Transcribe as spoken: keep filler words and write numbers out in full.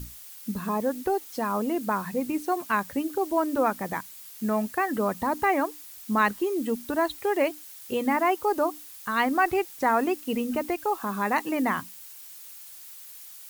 ᱵᱷᱟᱨᱚᱛ ᱫᱚ ᱪᱟᱣᱞᱮ ᱵᱟᱦᱨᱮ ᱫᱤᱥᱚᱢ ᱟᱠᱷᱨᱤᱧ ᱠᱚ ᱵᱚᱱᱫᱚ ᱟᱠᱟᱫᱟ ᱾ ᱱᱚᱝᱠᱟᱱ ᱨᱚᱴᱟᱣ ᱛᱟᱭᱚᱢ ᱢᱟᱨᱠᱤᱱ ᱡᱩᱠᱛᱚᱨᱟᱥᱴᱨᱚ ᱨᱮ ᱮᱱ ᱟᱨ ᱟᱭ ᱠᱚᱫᱚ ᱟᱭᱢᱟ ᱰᱷᱮᱨ ᱪᱟᱣᱞᱮ ᱠᱤᱨᱤᱧ ᱠᱟᱛᱮ ᱠᱚ ᱦᱟᱦᱟᱲᱟᱜ ᱞᱮᱱᱟ ᱾